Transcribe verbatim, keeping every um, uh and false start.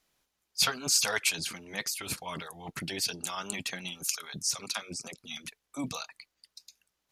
Certain starches, when mixed with water, will produce a non-Newtonian fluid, sometimes nicknamed oobleck.